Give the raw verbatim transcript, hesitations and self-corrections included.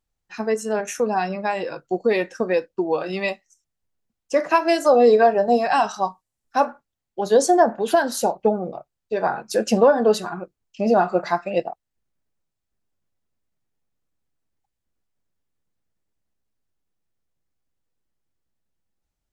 咖啡机的数量应该也不会特别多，因为其实咖啡作为一个人的一个爱好，它我觉得现在不算小众了，对吧？就挺多人都喜欢喝，挺喜欢喝咖啡的。